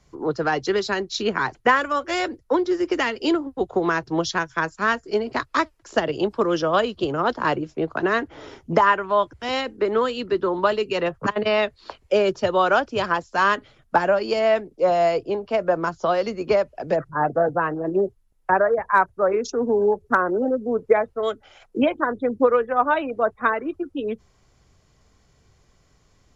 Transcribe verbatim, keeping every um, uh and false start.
متوجه بشن چی هست. در واقع اون چیزی که در این حکومت مشخص هست اینه که اکثر این پروژه هایی که اینها تعریف میکنن در واقع به نوعی به دنبال گرفتن اعتباراتی هستن برای این که به مسائل دیگه بپردازن، یعنی برای افزایش حقوق، تامین بودجهشون. یک همچین پروژه هایی با تعریفی که